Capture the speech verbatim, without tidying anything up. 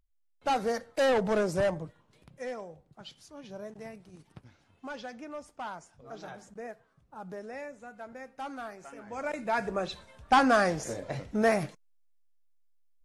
Está a ver? Eu, por exemplo, eu, as pessoas rendem aqui. Mas aqui não se passa. Está a perceber? A beleza também está nice. Tá Embora nice. a idade, mas está nice. É. Né?